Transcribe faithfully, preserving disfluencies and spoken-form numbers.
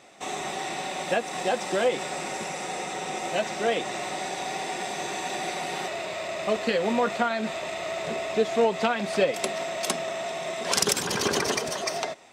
That's, that's great. That's great. Okay, one more time, just for old time's sake.